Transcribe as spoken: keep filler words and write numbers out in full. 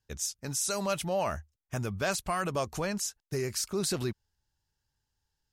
and so much more. And the best part about Quince, they exclusively